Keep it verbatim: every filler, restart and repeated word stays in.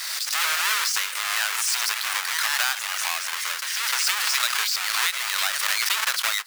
steal real estate, and now it seems like you've overcome that in a positive way. So it seems to be like there's some grit in your life, and I think that's why you're